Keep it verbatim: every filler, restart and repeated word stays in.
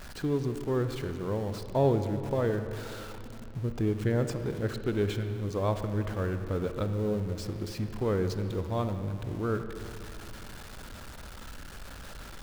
Tools of foresters were almost always required, but the advance of the expedition was often retarded by the unwillingness of the sepoys and Johanneum to work.